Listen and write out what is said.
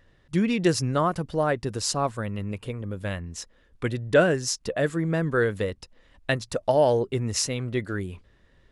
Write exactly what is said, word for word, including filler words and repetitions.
Duty does not apply to the sovereign in the Kingdom of Ends, but it does to every member of it, and to all in the same degree.